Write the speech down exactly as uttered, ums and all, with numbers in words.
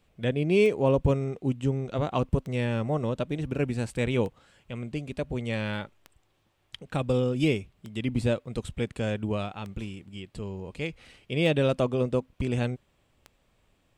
Dan ini walaupun ujung apa outputnya mono, tapi ini sebenarnya bisa stereo. Yang penting kita punya kabel Y, jadi bisa untuk split ke dua ampli gitu. Oke. Okay? Ini adalah toggle untuk pilihan